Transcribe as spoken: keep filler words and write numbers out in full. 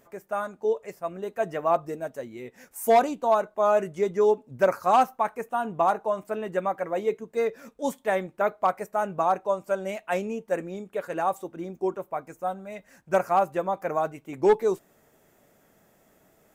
पाकिस्तान को इस हमले का जवाब देना चाहिए। फौरी तौर पर ये जो दरखास्त पाकिस्तान बार कौंसिल ने जमा करवाई है, क्योंकि उस टाइम तक पाकिस्तान बार कौंसिल ने आईनी तरमीम के खिलाफ सुप्रीम कोर्ट ऑफ पाकिस्तान में दरखास्त जमा करवा दी थी, गो के उस